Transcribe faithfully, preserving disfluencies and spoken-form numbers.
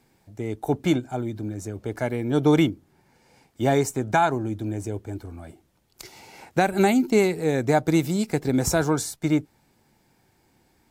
de copil al lui Dumnezeu pe care ne-o dorim. Ea este darul lui Dumnezeu pentru noi. Dar înainte de a privi către mesajul spirit,